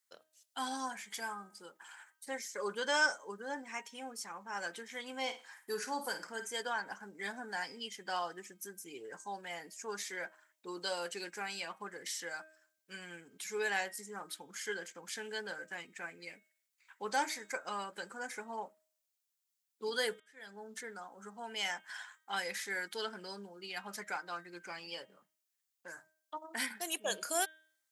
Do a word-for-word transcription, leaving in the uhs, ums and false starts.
啊，是这样子。确实，我觉得，我觉得你还挺有想法的，就是因为有时候本科阶段的很人很难意识到，就是自己后面硕士读的这个专业，或者是嗯，就是未来继续想从事的这种深耕的专专业。我当时这呃本科的时候读的也不是人工智能，我是后面呃也是做了很多努力，然后才转到这个专业的。对，那你本科